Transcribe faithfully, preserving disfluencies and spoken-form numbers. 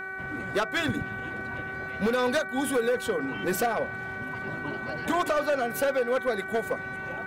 Ya pili, mnaongea kuhusu election, ni sawa. two thousand seven watu walikufa.